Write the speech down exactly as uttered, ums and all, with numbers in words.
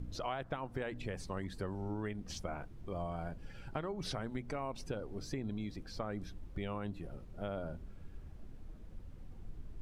So I had that on V H S and I used to rinse that. Like, and also in regards to well, seeing the music saves behind you, uh,